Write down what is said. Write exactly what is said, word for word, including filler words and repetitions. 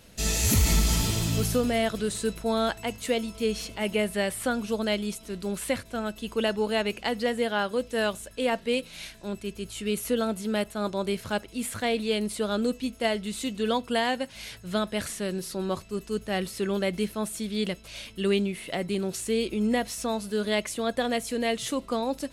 Au sommaire de ce point, actualité à Gaza, cinq journalistes, dont certains qui collaboraient avec Al Jazeera, Reuters et A P, ont été tués ce lundi matin dans des frappes israéliennes sur un hôpital du sud de l'enclave. vingt personnes sont mortes au total selon la défense civile. L'ONU a dénoncé une absence de réaction internationale choquante.